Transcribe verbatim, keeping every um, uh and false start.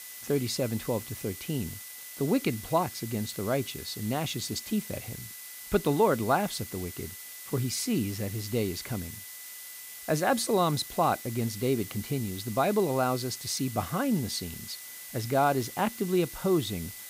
thirty-seven, twelve to thirteen. The wicked plots against the righteous and gnashes his teeth at him. But the Lord laughs at the wicked, for he sees that his day is coming. As Absalom's plot against David continues, the Bible allows us to see behind the scenes as God is actively opposing